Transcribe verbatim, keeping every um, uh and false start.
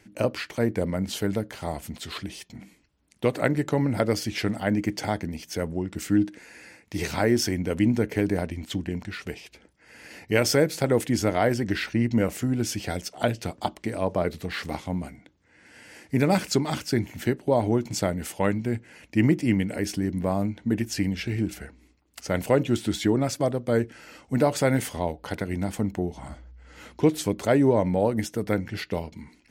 Erbstreit der Mansfelder Grafen zu schlichten. Dort angekommen hat er sich schon einige Tage nicht sehr wohl gefühlt. Die Reise in der Winterkälte hat ihn zudem geschwächt. Er selbst hat auf dieser Reise geschrieben, er fühle sich als alter, abgearbeiteter, schwacher Mann. In der Nacht zum achtzehnten Februar holten seine Freunde, die mit ihm in Eisleben waren, medizinische Hilfe. Sein Freund Justus Jonas war dabei und auch seine Frau Katharina von Bora. Kurz vor drei Uhr am Morgen ist er dann gestorben.